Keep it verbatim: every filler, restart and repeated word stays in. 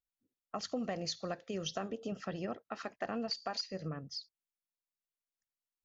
Els convenis col·lectius d'àmbit inferior afectaran les parts firmants.